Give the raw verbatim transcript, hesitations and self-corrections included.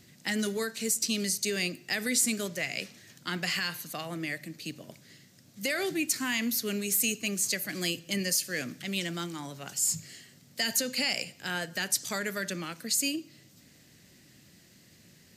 and the work his team is doing every single day on behalf of all American people. There will be times when we see things differently in this room, I mean among all of us. That's okay. Uh, that's part of our democracy.